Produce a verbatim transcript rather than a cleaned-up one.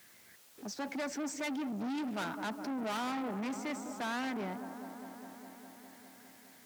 A sua criação segue viva, atual, necessária.